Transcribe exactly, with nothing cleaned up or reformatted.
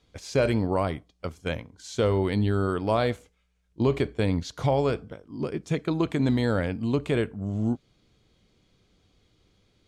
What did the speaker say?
setting right of things. So in your life, look at things, call it, take a look in the mirror and look at it